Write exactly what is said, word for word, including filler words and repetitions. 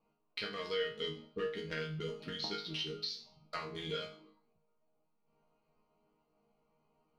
Commander of Birkenhead built three sister ships, Almeida,